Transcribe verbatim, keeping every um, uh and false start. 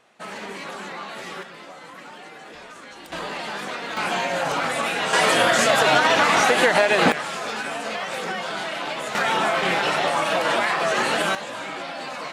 Stick your head in there.